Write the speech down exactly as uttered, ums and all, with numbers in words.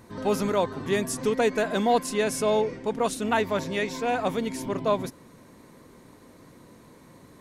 po zmroku, więc tutaj te emocje są po prostu najważniejsze, a wynik sportowy